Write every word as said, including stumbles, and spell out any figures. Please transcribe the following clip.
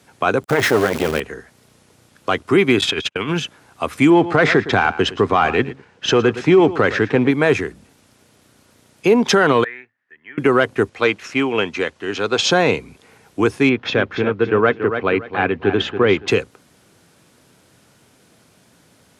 by the pressure regulator. Like previous systems, a fuel pressure tap is provided so that fuel pressure can be measured. Internally, the new director plate fuel injectors are the same, with the exception of the director plate added to the spray tip.